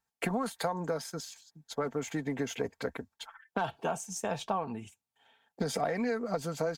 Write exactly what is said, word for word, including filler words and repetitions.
gewusst haben, dass es zwei verschiedene Geschlechter gibt. Ja, das ist ja erstaunlich. Das eine, also das heißt,